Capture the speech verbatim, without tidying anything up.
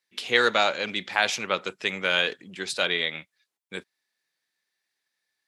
care about and be passionate about the thing that you're studying.